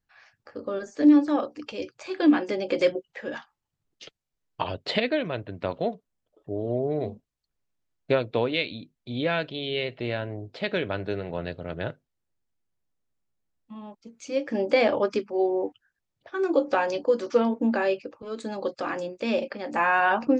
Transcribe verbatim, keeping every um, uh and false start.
그걸 쓰면서 이렇게 책을 만드는 게 내 목표야. 아, 책을 만든다고? 오, 그냥 너의 이, 이야기에 대한 책을 만드는 거네, 그러면? 어, 그치? 근데 어디 뭐 파는 것도 아니고 누군가에게 보여주는 것도 아닌데 그냥 나